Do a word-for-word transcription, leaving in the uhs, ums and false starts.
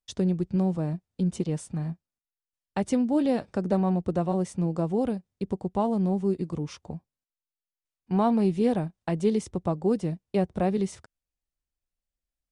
что-нибудь новое, интересное. А тем более, когда мама подавалась на уговоры и покупала новую игрушку. Мама и Вера оделись по погоде и отправились в